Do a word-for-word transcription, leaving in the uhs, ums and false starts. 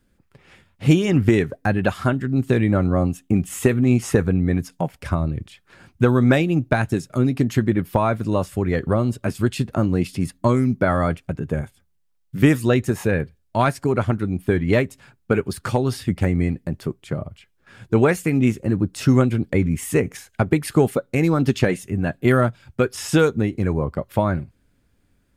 He and Viv added one hundred thirty-nine runs in seventy-seven minutes of carnage. The remaining batters only contributed five of the last forty-eight runs as Richard unleashed his own barrage at the death. Viv later said, "I scored one hundred thirty-eight, but it was Collis who came in and took charge." The West Indies ended with two hundred eighty-six, a big score for anyone to chase in that era, but certainly in a World Cup final.